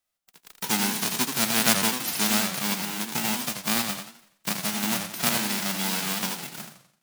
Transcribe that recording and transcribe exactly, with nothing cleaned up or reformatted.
Comenzó su carrera profesional trabajando como actor para animar para la Liga Modelo Erótica.